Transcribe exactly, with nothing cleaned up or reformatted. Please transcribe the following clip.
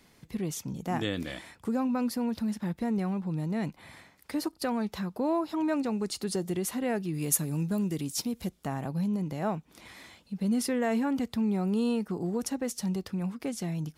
발표를 했습니다. 네네. 국영방송을 통해서 발표한 내용을 보면은 쾌속정을 타고 혁명정부 지도자들을 살해하기 위해서 용병들이 침입했다라고 했는데요. 이 베네수엘라 현 대통령이 그 우고 차베스 전 대통령 후계자인